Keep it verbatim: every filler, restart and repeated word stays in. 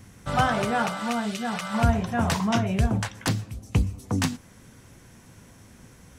Mayra, Mayra, Mayra, Mayra.